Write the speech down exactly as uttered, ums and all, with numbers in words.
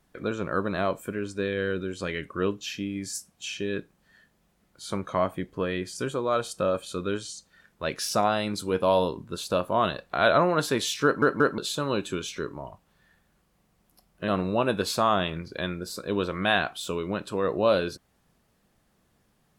There's an Urban Outfitters there. There's like a grilled cheese shit. Some coffee place. There's a lot of stuff. So there's like signs with all the stuff on it. I, I don't want to say strip, but similar to a strip mall. And on one of the signs, and this, it was a map, so we went to where it was.